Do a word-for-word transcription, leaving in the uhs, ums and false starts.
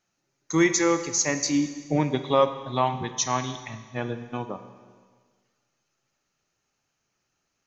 Guido Cassanti owned the club along with Johnny and Helen Nova.